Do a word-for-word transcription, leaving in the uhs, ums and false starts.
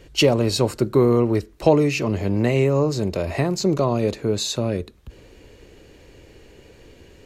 jealous of the girl with polish on her nails and a handsome guy at her side.